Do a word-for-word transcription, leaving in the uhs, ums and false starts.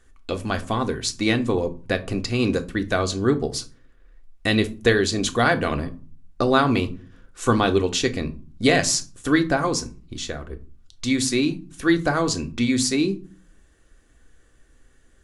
Of my father's, the envelope that contained the three thousand rubles. And if there's inscribed on it, allow me, for my little chicken. Yes, three thousand, he shouted. Do you see? Three thousand, do you see?